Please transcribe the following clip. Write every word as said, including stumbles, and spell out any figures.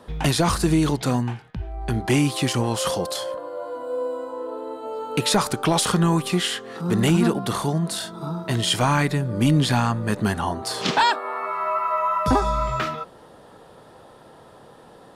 en zag de wereld dan een beetje zoals God. Ik zag de klasgenootjes beneden op de grond en zwaaide minzaam met mijn hand.